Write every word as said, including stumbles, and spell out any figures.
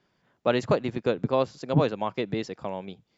but it's quite difficult because Singapore is a market based economy